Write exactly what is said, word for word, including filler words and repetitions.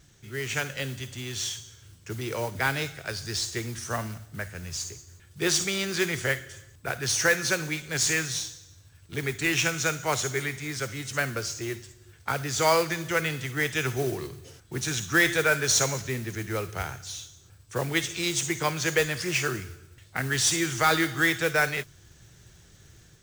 Integration entities to be organic as distinct from mechanistic. This means, in effect, that the strengths and weaknesses, limitations and possibilities of each member state are dissolved into an integrated whole, which is greater than the sum of the individual parts, from which each becomes a beneficiary and receives value greater than it